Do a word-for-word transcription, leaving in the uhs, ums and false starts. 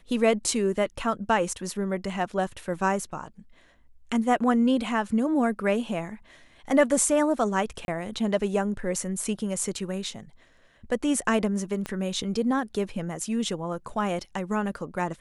He read, too, that Count Beist was rumored to have left for Wiesbaden, and that one need have no more grey hair, and of the sale of a light carriage, and of a young person seeking a situation. But these items of information did not give him, as usual, a quiet, ironical gratification.